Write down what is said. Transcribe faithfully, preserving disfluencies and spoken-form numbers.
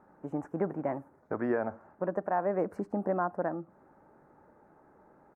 Jižinský, dobrý den. Dobrý den. Budete právě vy příštím primátorem?